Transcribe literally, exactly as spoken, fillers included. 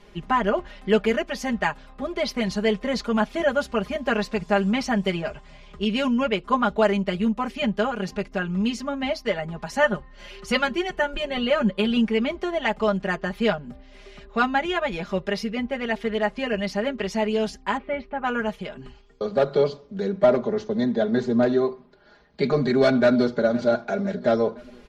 el paro, lo que representa un descenso del tres coma cero dos por ciento respecto al mes anterior y de un nueve coma cuarenta y uno por ciento respecto al mismo mes del año pasado. Se mantiene también en León el incremento de la contratación. Juan María Vallejo, presidente de la Federación Leonesa de Empresarios, hace esta valoración. Los datos del paro correspondiente al mes de mayo que continúan dando esperanza al mercado